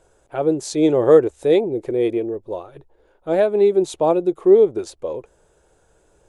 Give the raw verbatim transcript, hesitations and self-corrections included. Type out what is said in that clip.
"Haven't seen or heard a thing," the Canadian replied. "I haven't even spotted the crew of this boat."